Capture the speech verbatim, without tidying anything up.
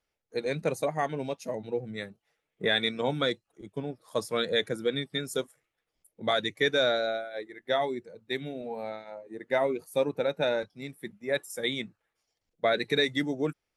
الانتر صراحه عملوا ماتش عمرهم يعني يعني ان هم يك- يكونوا خسران كسبانين اتنين صفر، وبعد كده يرجعوا يتقدموا، آه، يرجعوا يخسروا تلاتة اتنين في الدقيقه تسعين، وبعد كده يجيبوا جول